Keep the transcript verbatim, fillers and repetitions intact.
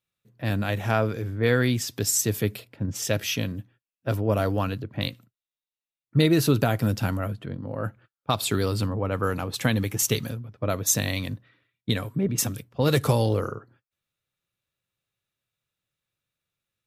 and I'd have a very specific conception of what I wanted to paint. Maybe this was back in the time where I was doing more pop surrealism or whatever, and I was trying to make a statement with what I was saying, and, you know, maybe something political or